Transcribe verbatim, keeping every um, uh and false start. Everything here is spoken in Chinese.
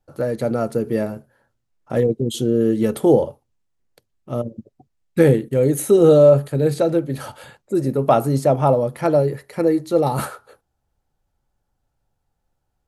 在加拿大这边，还有就是野兔。呃，对，有一次可能相对比较，自己都把自己吓怕了。我看到看到一只狼。